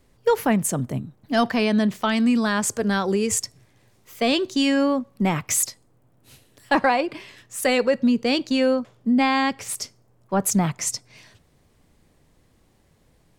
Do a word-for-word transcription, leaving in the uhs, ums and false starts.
You'll find something. Okay, and then finally, last but not least, thank you. Next. All right? Say it with me. Thank you. Next. What's next?